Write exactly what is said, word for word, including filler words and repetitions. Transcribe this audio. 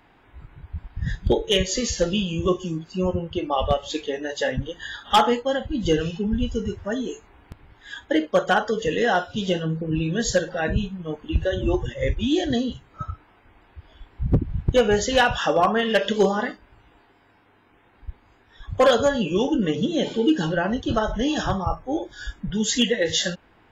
तो ऐसे सभी युवक युवतियों और उनके माँ बाप से कहना चाहेंगे, आप एक बार अपनी जन्म कुंडली तो दिखवाइए। अरे पता तो चले आपकी जन्म कुंडली में सरकारी नौकरी का योग है भी या नहीं, या वैसे ही आप हवा में लठ घुमा रहे। और अगर योग नहीं है तो भी घबराने की बात नहीं है, हम आपको दूसरी डायरेक्शन